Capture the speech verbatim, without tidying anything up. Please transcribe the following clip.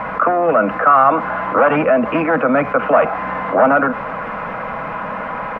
cool and calm, ready and eager to make the flight. one hundred